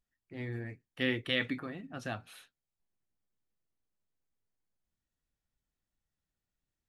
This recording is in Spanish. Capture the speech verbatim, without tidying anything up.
Eh, qué, qué épico, ¿eh? O sea,